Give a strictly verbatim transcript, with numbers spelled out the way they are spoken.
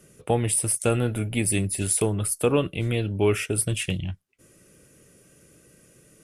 Помощь со стороны других заинтересованных сторон имеет большее значение.